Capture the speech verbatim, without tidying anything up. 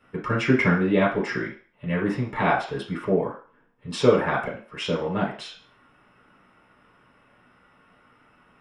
The prince returned to the apple tree, and everything passed as before, and so it happened for several nights.